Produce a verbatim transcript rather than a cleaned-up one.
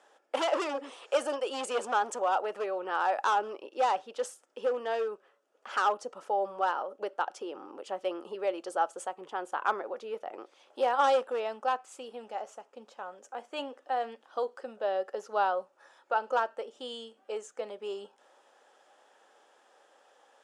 who isn't the easiest man to work with, we all know. And yeah, he just, he'll know how to perform well with that team, which I think he really deserves the second chance at. Amrit, what do you think? Yeah, I agree. I'm glad to see him get a second chance. I think um, Hulkenberg as well, but I'm glad that he is going to be